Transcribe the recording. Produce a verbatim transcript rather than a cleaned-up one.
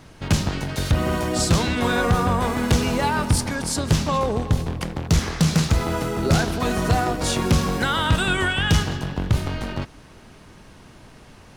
Somewhere on the outskirts of hope, life without you not